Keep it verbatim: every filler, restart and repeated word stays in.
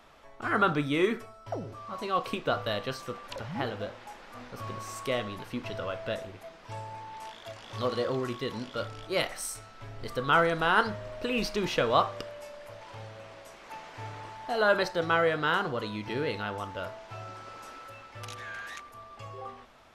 I remember you. I think I'll keep that there just for the hell of it. That's going to scare me in the future though, I bet you. Not that it already didn't, but yes. Mister Mario Man, please do show up. Hello, Mister Mario Man. What are you doing, I wonder?